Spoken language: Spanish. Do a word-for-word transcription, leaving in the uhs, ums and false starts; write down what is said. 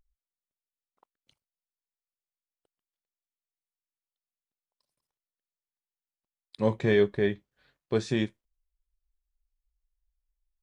Ok, ok. Pues sí,